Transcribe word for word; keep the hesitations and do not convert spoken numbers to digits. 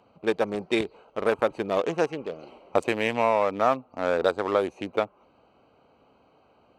completamente refaccionado. ¿Es así, Intendente? Así mismo, Hernán, eh, gracias por la visita.